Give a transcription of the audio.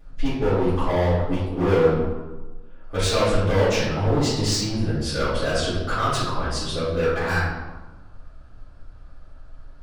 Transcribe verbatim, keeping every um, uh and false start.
People we call weak-willed or self-indulgent always deceive themselves as to the consequences of their act.